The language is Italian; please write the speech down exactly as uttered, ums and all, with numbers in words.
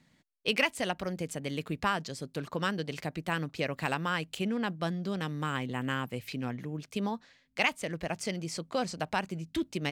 E grazie alla prontezza dell'equipaggio sotto il comando del capitano Piero Calamai, che non abbandona mai la nave fino all'ultimo, grazie alle operazioni di soccorso da parte di tutti